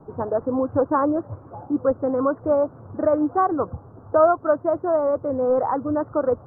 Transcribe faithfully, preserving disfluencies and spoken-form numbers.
realizando hace muchos años y pues tenemos que revisarlo. Todo proceso debe tener algunas correcciones.